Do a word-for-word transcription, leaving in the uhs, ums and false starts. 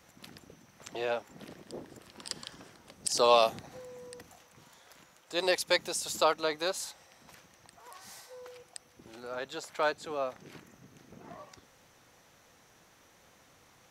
Yeah. So, uh, didn't expect this to start like this. I just tried to uh,